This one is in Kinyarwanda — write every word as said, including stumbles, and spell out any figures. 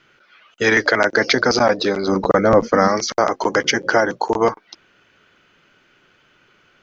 yerekana agace kazagenzurwa n abafaransa ako gace kari kuba